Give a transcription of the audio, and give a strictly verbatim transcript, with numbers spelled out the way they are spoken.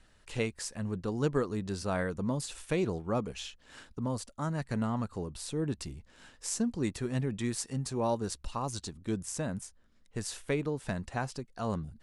cakes and would deliberately desire the most fatal rubbish, the most uneconomical absurdity, simply to introduce into all this positive good sense his fatal fantastic element